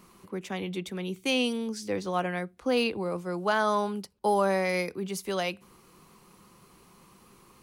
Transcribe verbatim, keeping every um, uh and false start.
we're trying to do too many things, there's a lot on our plate, we're overwhelmed, or we just feel like